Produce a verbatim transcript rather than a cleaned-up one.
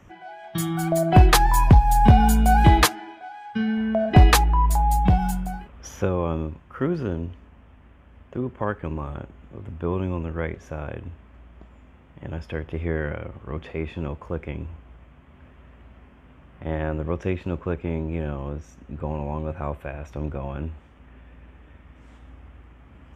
So I'm cruising through a parking lot of the building on the right side, and I start to hear a rotational clicking. And the rotational clicking, you know, is going along with how fast I'm going.